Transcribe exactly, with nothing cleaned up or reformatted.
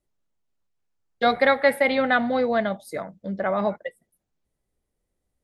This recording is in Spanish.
Yo creo que sería una muy buena opción, un trabajo presencial.